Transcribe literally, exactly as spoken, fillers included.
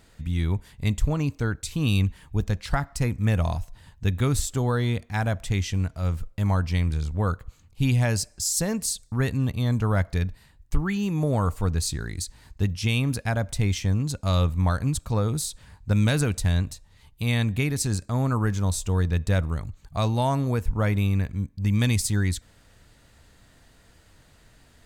debut in twenty thirteen with the Tractate Middoth, the ghost story adaptation of M R James's work. He has since written and directed three more for the series: the James adaptations of Martin's Close, The Mezzotent, and Gatiss' own original story, The Dead Room, along with writing the miniseries